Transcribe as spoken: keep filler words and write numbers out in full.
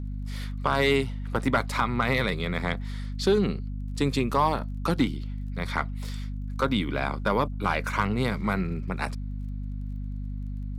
ไปปฏิบัติธรรมไหมอะไรเงี้ยนะฮะซึ่งจริงๆก็ก็ดีนะครับก็ดีอยู่แล้วแต่ว่าหลายครั้งเนี่ยมันมันอาจ